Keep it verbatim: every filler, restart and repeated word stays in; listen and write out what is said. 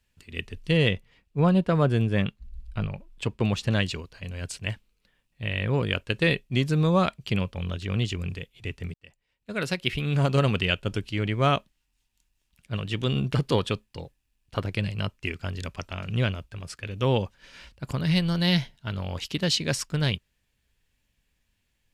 入れてて、上ネタは全然あのチョップもしてない状態のやつね、えー、をやってて、リズムは昨日と同じように自分で入れてみて、だからさっきフィンガードラムでやった時よりはあの自分だとちょっと叩けないなっていう感じのパターンにはなってますけれど、この辺のね、あの引き出しが少ない